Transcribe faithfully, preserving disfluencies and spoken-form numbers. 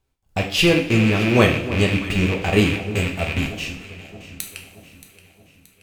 Achiel e mia ang'wen nyadi piero ariyo en abich.